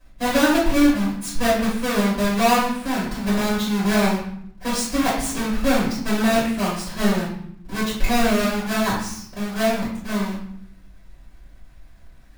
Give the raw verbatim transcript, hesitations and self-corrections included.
And on the pavement spread before the long front of the Manchu way, her steps imprint the night frost home, which pale on grass and granite lay.